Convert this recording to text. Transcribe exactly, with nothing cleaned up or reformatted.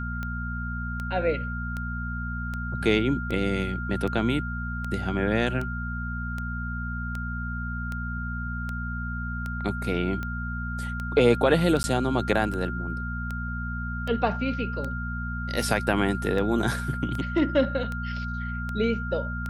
A ver. Ok, eh, me toca a mí. Déjame ver. Ok. Eh, ¿cuál es el océano más grande del mundo? El Pacífico. Exactamente, de una. Listo.